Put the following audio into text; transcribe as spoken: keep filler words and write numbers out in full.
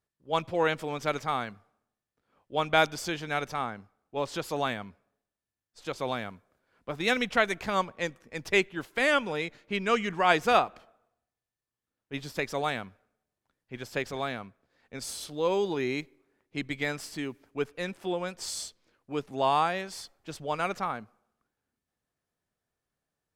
One poor influence at a time. One bad decision at a time. Well, it's just a lamb. It's just a lamb. But if the enemy tried to come and, and take your family, he'd know you'd rise up. But he just takes a lamb. He just takes a lamb. And slowly, he begins to, with influence, with lies, just one at a time.